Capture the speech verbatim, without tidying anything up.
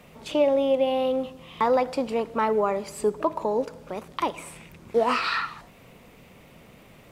Cheerleading. I like to drink my water super cold with ice. Yeah.